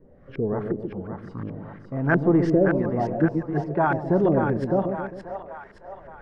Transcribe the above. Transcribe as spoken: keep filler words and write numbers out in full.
reference points. And that's what he's saying, is like, this, this guy said a lot of good stuff.